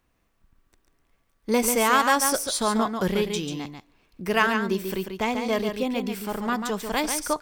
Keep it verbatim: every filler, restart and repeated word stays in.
Le seadas sono regine, grandi frittelle ripiene di formaggio fresco